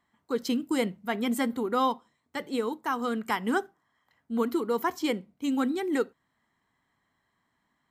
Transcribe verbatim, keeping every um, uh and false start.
của chính quyền và nhân dân thủ đô, tất yếu cao hơn cả nước. Muốn thủ đô phát triển thì nguồn nhân lực